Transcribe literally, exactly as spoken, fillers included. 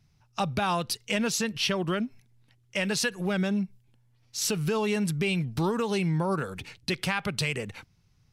about innocent children, innocent women, civilians being brutally murdered, decapitated,